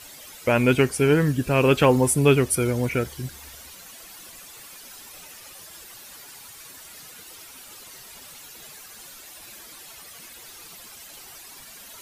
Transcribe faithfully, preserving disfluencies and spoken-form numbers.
Ben de çok severim. Gitarda çalmasını da çok seviyorum o şarkıyı.